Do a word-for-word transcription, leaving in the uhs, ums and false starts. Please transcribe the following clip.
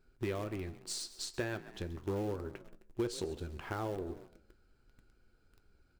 The audience stamped and roared, whistled and howled.